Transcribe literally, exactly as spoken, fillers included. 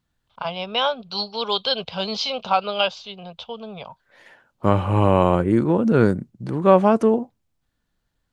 아니면 누구로든 변신 가능할 수 있는 초능력. 아하, 이거는 누가 봐도